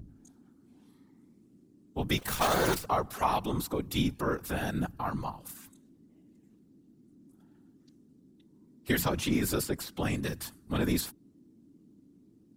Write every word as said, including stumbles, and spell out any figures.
Well, because our problems go deeper than our mouth. Here's how Jesus explained it. One of these